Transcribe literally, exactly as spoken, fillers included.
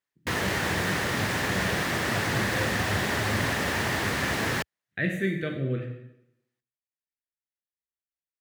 I think don't worry.